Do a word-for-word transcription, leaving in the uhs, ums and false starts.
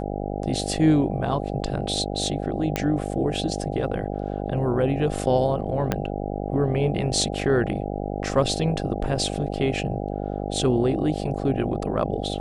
These two malcontents secretly drew forces together and were ready to fall on Ormond, who remained in security, trusting to the pacification so lately concluded with the rebels.